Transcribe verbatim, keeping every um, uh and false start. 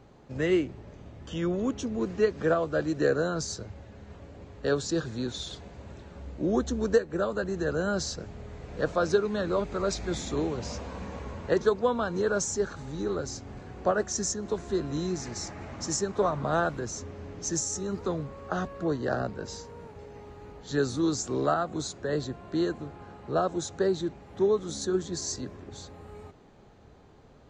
Ney, que o último degrau da liderança é o serviço. O último degrau da liderança é fazer o melhor pelas pessoas, é de alguma maneira servi-las para que se sintam felizes, se sintam amadas, se sintam apoiadas. Jesus lava os pés de Pedro, lava os pés de todos os seus discípulos.